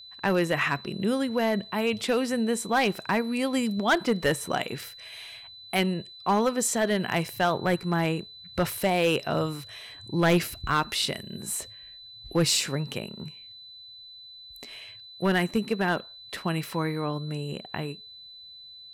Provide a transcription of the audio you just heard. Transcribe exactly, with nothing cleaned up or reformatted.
I was a happy newlywed. I had chosen this life. I really wanted this life. And all of a sudden, I felt like my buffet of life options was shrinking. When I think about twenty-four-year-old me, I